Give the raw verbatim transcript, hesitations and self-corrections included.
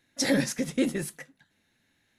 ちゃいますけどいいですか？